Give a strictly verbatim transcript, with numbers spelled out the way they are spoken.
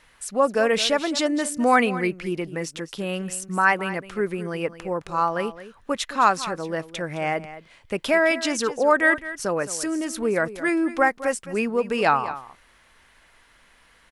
"We'll go to Scheveningen this morning," repeated Mister King, smiling approvingly at poor Polly, which caused her to lift her head. "The carriages are ordered, so as soon as we are through breakfast we will be off."